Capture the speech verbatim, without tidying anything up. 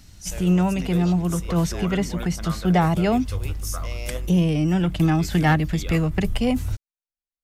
Questi nomi che abbiamo voluto scrivere su questo sudario, e non lo chiamiamo sudario, poi spiego perché.